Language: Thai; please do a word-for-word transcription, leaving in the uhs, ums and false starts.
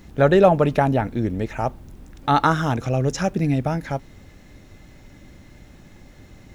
เราได้ลองบริการอย่างอื่นไหมครับอาหารของเรารสชาติเป็นยังไงบ้างครับ